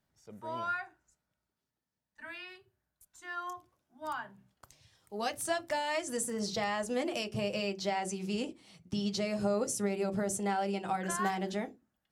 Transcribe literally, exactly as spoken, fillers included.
Sabrina. Four, three, two, one. What's up, guys? This is Jasmine, a k a. Jazzy V, D J, host, radio personality, and artist manager.